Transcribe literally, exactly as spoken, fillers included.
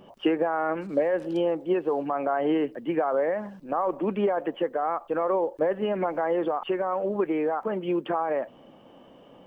ခြေခံမဲစင်းပြည့်စုံမှန်ကန်ရေးအဓိကပဲနောက်ဒုတိယတစ်ချက်ကကျွန်တော်တို့မဲစင်းမှန်ကန်ရေးဆိုတာခြေခံဥပဒေကခွင့်ပြုထားတဲ့